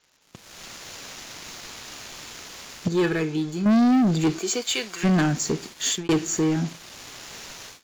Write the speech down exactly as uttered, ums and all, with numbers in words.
Евровидение две тысячи двенадцать, Швеция.